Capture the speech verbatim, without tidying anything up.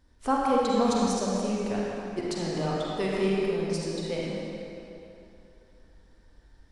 Falke did not understand Theuka, it turned out, though Theuka understood him.